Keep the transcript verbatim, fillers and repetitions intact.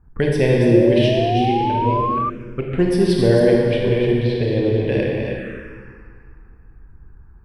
Prince Andrew wished to leave at once, but Princess Mary persuaded him to stay another day.